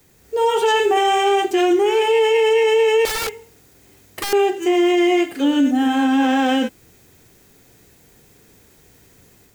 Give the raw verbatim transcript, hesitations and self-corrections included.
Non jamais donné que des grenades.